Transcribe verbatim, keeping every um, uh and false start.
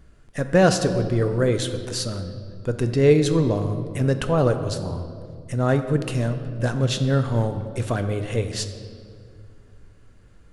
At best it would be a race with the sun, but the days were long and the twilight was long, and I would camp that much nearer home if I made haste.